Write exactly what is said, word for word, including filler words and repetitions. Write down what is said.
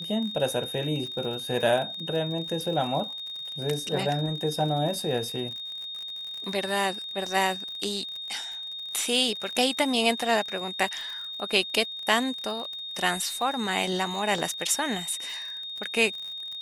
alguien para estar feliz, pero ¿será realmente eso el amor? Entonces, ¿es Claro, realmente sano eso? Y así. verdad, verdad. Y sí, porque ahí también entra la pregunta, ok, ¿qué tanto transforma el amor a las personas? Porque